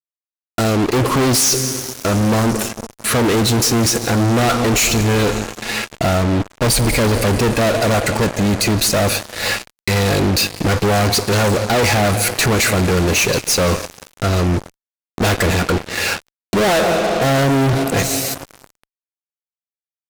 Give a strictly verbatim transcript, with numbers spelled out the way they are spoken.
um, inquiries a month from agencies. I'm not interested in it, um, also because if I did that, I'd have to quit the YouTube stuff and my blogs. I have too much fun doing this shit, so um, not gonna happen. But um, I